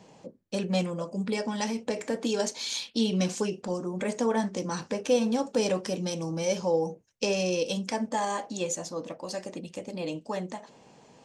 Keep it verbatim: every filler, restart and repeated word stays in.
El menú no cumplía con las expectativas y me fui por un restaurante más pequeño, pero que el menú me dejó eh, encantada y esa es otra cosa que tienes que tener en cuenta